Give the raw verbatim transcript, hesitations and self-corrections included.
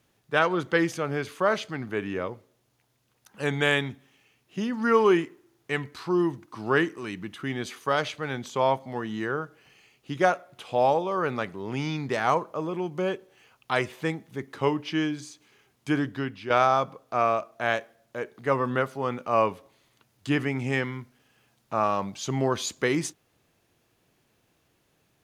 That was based on his freshman video. And then he really improved greatly between his freshman and sophomore year. He got taller and like leaned out a little bit. I think the coaches did a good job uh, at, at Governor Mifflin of giving him um, some more space.